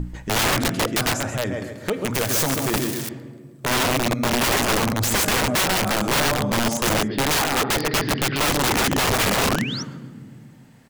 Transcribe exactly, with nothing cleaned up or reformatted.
Et c'est ce qui est grâce à elle. Oui. Donc la santé. On ne s'attend pas à avoir dans ces métiers-là. Est-ce que c'est quelque chose qui est